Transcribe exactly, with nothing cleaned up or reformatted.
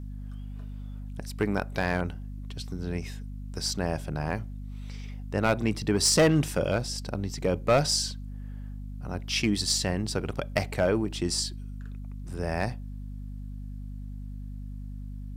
Let's bring that down just underneath the snare for now. Then I'd need to do a send first. I'd need to go bus, and I'd choose a send. So I'm going to put echo, which is there.